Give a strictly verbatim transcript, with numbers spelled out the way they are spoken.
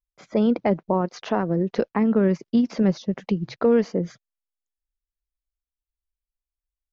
Saint Edwards travel to Angers each semester to teach courses.